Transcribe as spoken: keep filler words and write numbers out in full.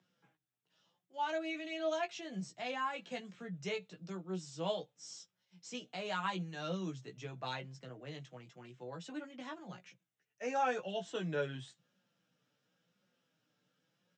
Why do we even need elections? A I can predict the results. See, A I knows that Joe Biden's going to win in twenty twenty-four, so we don't need to have an election. A I also knows